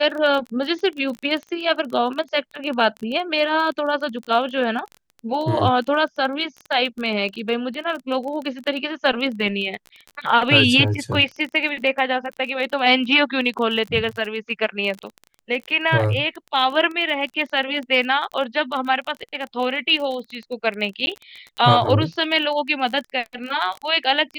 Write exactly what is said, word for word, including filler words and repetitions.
पर अ, मुझे सिर्फ यूपीएससी या फिर गवर्नमेंट सेक्टर की बात नहीं है, मेरा थोड़ा सा झुकाव जो है ना वो हम्म। अ, थोड़ा सर्विस टाइप में है कि भाई मुझे ना लोगों को किसी तरीके से सर्विस देनी है। अभी ये अच्छा चीज को अच्छा। इस चीज से भी देखा जा सकता है कि भाई तुम एनजीओ क्यों नहीं खोल लेती अगर सर्विस ही करनी है तो। लेकिन अ, हाँ एक पावर में रह के सर्विस देना, और जब हमारे पास एक अथॉरिटी हो उस चीज को करने की, अ, हाँ और हाँ। उस समय लोगों की मदद करना, वो एक अलग चीज